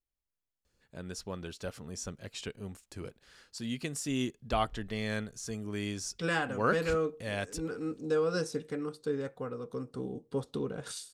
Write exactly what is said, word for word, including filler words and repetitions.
And this one, there's definitely some extra oomph to it. So you can see Doctor Dan Singley's claro, work pero at... debo decir que no estoy de acuerdo con tu postura.